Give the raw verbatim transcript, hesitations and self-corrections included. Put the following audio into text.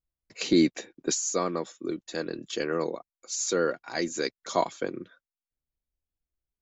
Keith, the son of Lieutenant General Sir Isaac Coffin.